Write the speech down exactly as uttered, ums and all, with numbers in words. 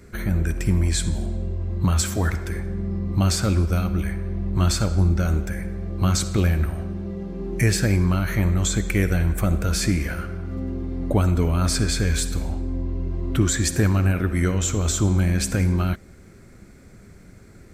de ti mismo, más fuerte, más saludable, más abundante, más pleno. Esa imagen no se queda en fantasía. Cuando haces esto, tu sistema nervioso asume esta imagen